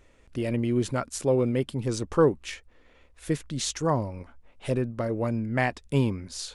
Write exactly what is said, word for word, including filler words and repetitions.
The enemy was not slow in making his approach, fifty strong, headed by one Matt Ames.